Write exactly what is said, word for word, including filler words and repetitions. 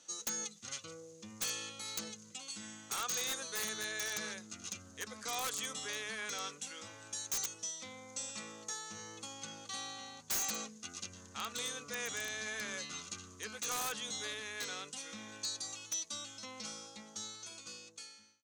I'm leaving, baby, it's because you've been untrue. I'm leaving, baby, it's because you've been untrue.